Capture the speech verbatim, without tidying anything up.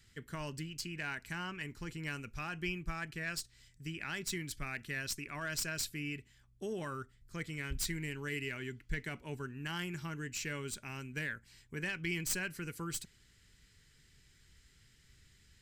call D T dot com and clicking on the Podbean podcast, the iTunes podcast, the R S S feed, or clicking on TuneIn Radio. You'll pick up over nine hundred shows on there. With that being said, for the first